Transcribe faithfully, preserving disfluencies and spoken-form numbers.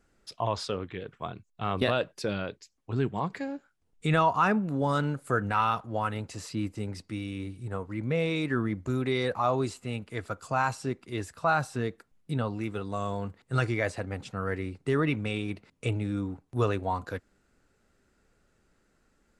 It's also a good one. Um, yeah. But uh, Willy Wonka? You know, I'm one for not wanting to see things be, you know, remade or rebooted. I always think if a classic is classic, you know, leave it alone. And like you guys had mentioned already, they already made a new Willy Wonka.